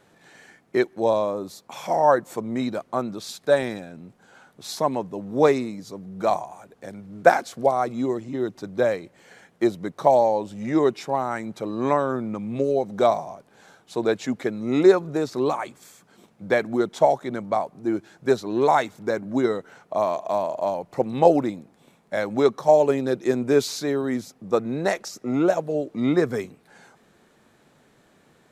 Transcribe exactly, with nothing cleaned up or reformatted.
it was hard for me to understand some of the ways of God. And that's why you're here today, is because you're trying to learn the more of God so that you can live this life that we're talking about, the, this life that we're uh, uh, uh, promoting. And we're calling it in this series, The Next Level Living.